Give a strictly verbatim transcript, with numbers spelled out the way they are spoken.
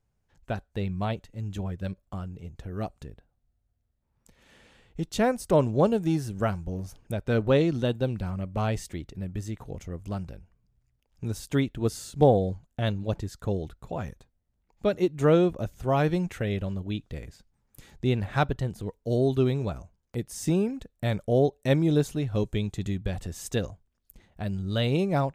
that they might enjoy them uninterrupted. It chanced on one of these rambles that their way led them down a by-street in a busy quarter of London. The street was small and what is called quiet, but it drove a thriving trade on the weekdays. The inhabitants were all doing well, it seemed, and all emulously hoping to do better still, and laying out